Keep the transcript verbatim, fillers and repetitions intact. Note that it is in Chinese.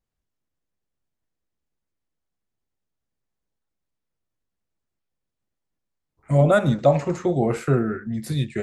哦，那你当初出国是你自己决